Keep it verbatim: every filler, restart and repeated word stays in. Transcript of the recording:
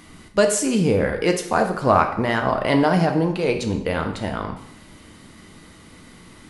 But see here, it's five o'clock now, and I have an engagement downtown.